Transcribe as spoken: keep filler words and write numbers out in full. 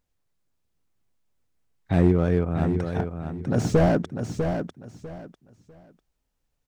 ايوه ايوه عندك ايوه حق. ايوه عندك حق. نساب نساب نساب نساب.